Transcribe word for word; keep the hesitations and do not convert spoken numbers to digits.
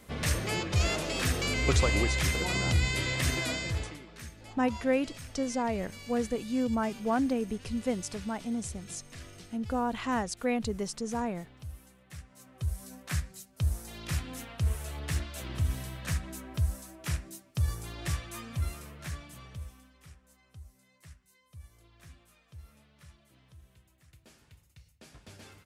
Looks like whiskey, but it's not. My great desire was that you might one day be convinced of my innocence, and God has granted this desire.